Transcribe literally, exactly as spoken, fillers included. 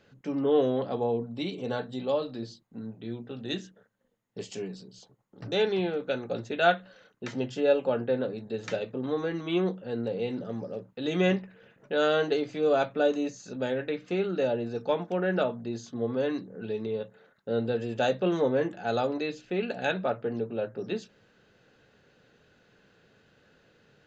to know about the energy loss this due to this hysteresis. Then you can consider this material contain with this dipole moment mu and the n number of element, and if you apply this magnetic field, there is a component of this moment linear, and that is dipole moment along this field and perpendicular to this